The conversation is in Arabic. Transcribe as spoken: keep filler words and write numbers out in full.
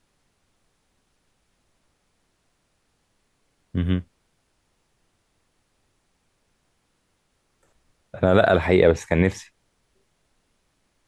مهم. انا لا الحقيقه، بس كان نفسي.